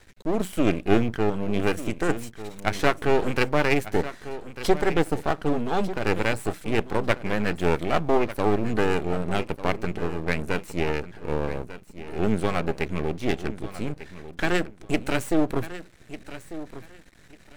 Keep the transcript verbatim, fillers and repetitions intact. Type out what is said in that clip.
cursuri încă în universități. Așa că întrebarea este, ce trebuie să facă un om care vrea să fie product manager la Bolt sau oriunde în altă parte într-o organizație în zona de tehnologie cel puțin, care e traseul profesional?